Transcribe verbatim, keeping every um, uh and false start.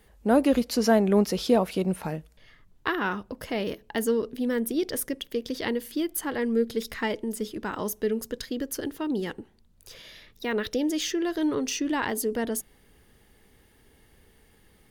Neugierig zu sein lohnt sich hier auf jeden Fall. Ah, okay. Also wie man sieht, es gibt wirklich eine Vielzahl an Möglichkeiten, sich über Ausbildungsbetriebe zu informieren. Ja, nachdem sich Schülerinnen und Schüler also über das